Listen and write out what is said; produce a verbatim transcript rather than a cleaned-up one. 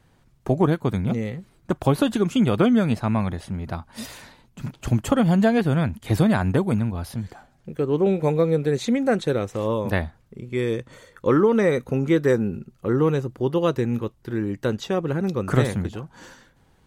보고를 했거든요. 네. 근데 벌써 지금 오십팔 명이 사망을 했습니다. 좀, 좀처럼 현장에서는 개선이 안 되고 있는 것 같습니다. 그러니까 노동건강연대는 시민단체라서 네. 이게 언론에 공개된, 언론에서 보도가 된 것들을 일단 취합을 하는 건데. 그렇습니다. 그죠?